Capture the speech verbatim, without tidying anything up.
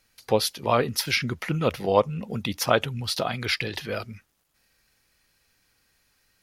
Post war inzwischen geplündert worden und die Zeitung musste eingestellt werden.